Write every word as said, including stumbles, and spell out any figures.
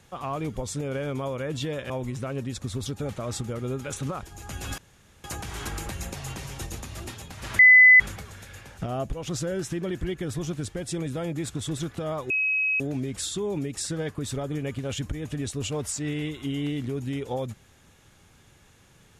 ali u poslednje vreme malo ređe ovog izdanja Disko susreta na talasu Beograda dvesta dva. A, prošle srede ste imali prilike da slušate specijalno izdanje Disko susreta u miksu, mikseve koji su radili neki naši prijatelji, slušalci i ljudi od